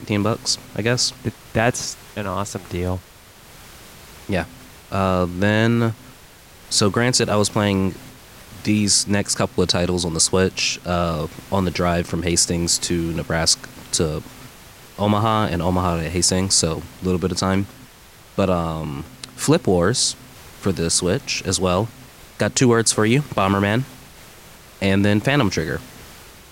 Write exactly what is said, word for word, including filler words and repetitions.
fifteen bucks, I guess. That's an awesome deal. Yeah. Uh, then, so granted, I was playing these next couple of titles on the Switch uh, on the drive from Hastings to Nebraska to Omaha and Omaha to Hastings, so a little bit of time. But um, Flip Wars for the Switch as well. Got two words for you, Bomberman, and then Phantom Trigger.